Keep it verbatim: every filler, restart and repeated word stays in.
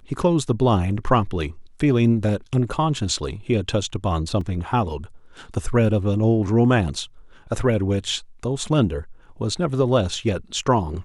He closed the blind promptly, feeling that unconsciously he had touched upon something hallowed, the thread of an old romance, a thread which, though slender, was nevertheless yet strong.